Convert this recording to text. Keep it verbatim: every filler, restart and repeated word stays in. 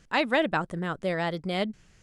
I've read about them out there, added Ned.